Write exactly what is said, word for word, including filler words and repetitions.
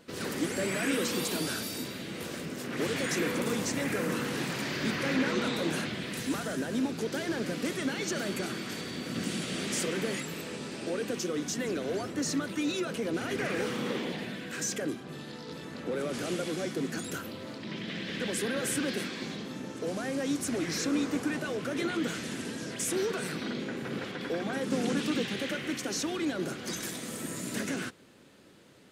一体何をしてきたんだ。俺たちのこのいちねんかんは一体何だったんだ。まだ何も答えなんか出てないじゃないか。それで俺たちのいちねんが終わってしまっていいわけがないだろう。確かに俺はガンダムファイトに勝った。でもそれは全てお前がいつも一緒にいてくれたおかげなんだ。そうだよ、お前と俺とで戦ってきた勝利なんだ。だから